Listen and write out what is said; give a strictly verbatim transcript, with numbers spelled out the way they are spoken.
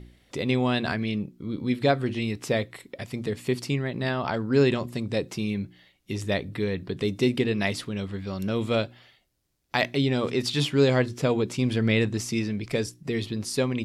To anyone, I mean, we've got Virginia Tech. I think they're fifteen right now. I really don't think that team is that good, but they did get a nice win over Villanova. I, you know, it's just really hard to tell what teams are made of this season because there's been so many